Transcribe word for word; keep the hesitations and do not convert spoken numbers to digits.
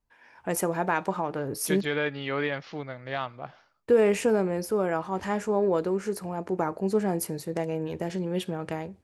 而且我还把不好的心，就觉得你有点负能量吧。对，是的，没错。然后他说我都是从来不把工作上的情绪带给你，但是你为什么要该